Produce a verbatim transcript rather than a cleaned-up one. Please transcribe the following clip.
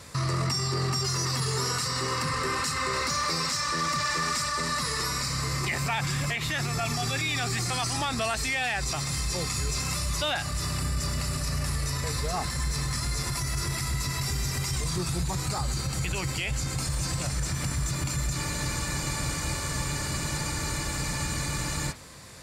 Che sta, è sceso dal motorino, si stava fumando la sigaretta. Ovvio. Dov'è? È già. Sono un po' passato. Che tocchi?